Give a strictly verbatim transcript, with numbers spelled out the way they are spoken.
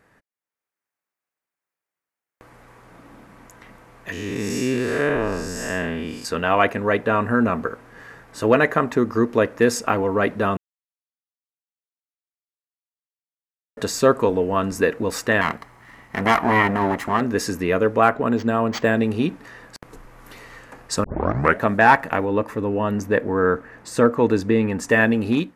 So now I can write down her number. So when I come to a group like this, I will write down to circle the ones that will stand. And that way I know which one. This is the other black one is now in standing heat. So when I come back, I will look for the ones that were circled as being in standing heat.